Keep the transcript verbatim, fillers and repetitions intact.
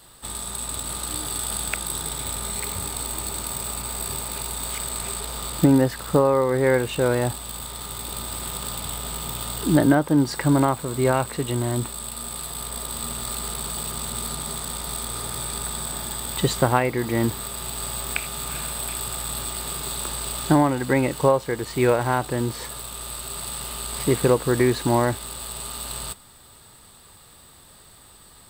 Bring this cooler over here to show you that nothing's coming off of the oxygen end. Just the hydrogen. I wanted to bring it closer to see what happens. See if it'll produce more.